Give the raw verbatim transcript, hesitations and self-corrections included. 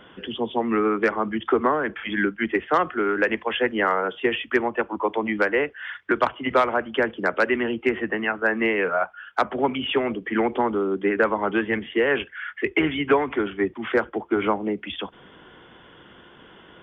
tous ensemble vers un but commun. Et puis le but est simple. L'année prochaine, il y a un siège supplémentaire pour le canton du Valais. Le Parti libéral radical, qui n'a pas démérité ces dernières années, a, a pour ambition depuis longtemps de, de, d'avoir un deuxième siège. C'est évident que je vais tout faire pour que Jean-René puisse sortir.